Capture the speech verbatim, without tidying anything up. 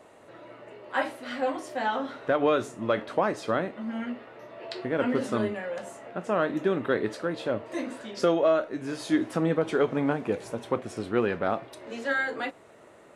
I, I almost fell. That was like twice, right? Mm-hmm. We gotta I'm put just some. really nervous. That's all right. You're doing great. It's a great show. Thanks, Steve. So, uh, is this your, tell me about your opening night gifts. That's what this is really about. These are my